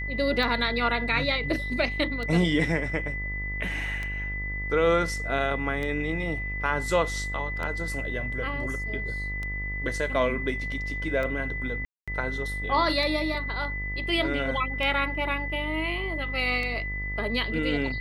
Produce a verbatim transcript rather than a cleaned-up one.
Itu udah anaknya orang kaya itu pengen motor. Iya. Terus uh, main ini Tazos, tahu Tazos nggak yang bulat-bulat gitu? Biasanya hmm. kalau udah ciki-ciki dalamnya ada bulat Tazos. Ya. Oh iya iya iya, oh, itu yang uh. dirangke-rangke-rangke sampai banyak gitu hmm. ya.